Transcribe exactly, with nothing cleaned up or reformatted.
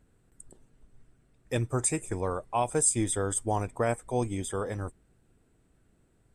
In particular, Office users wanted graphical user interfaces.